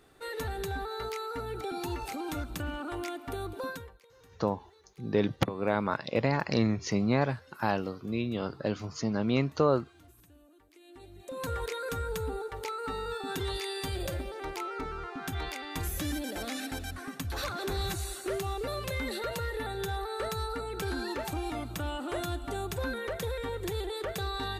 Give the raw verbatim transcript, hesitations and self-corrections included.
Del programa era enseñar a los niños el funcionamiento